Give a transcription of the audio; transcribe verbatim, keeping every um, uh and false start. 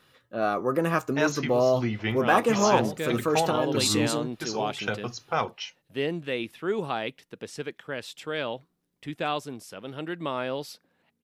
Uh, we're going to have to move As the ball. Leaving, we're back at home for the first time this season. To Washington. Pouch. Then they thru-hiked the Pacific Crest Trail, two thousand seven hundred miles,